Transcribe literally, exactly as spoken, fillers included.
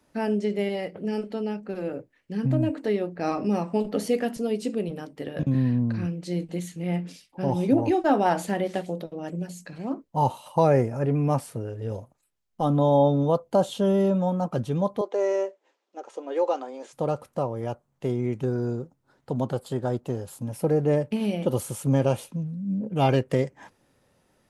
感じで、なんとなく、なうん。んとなくというか、まあ本当生活の一部になってうるん。感じですね。あはの、ヨ、は。ヨガはされたことはありますか？あ、はい、ありますよ。あの、私もなんか地元で、なんかそのヨガのインストラクターをやっている友達がいてですね、それでええ、ちょっと勧めらし、られて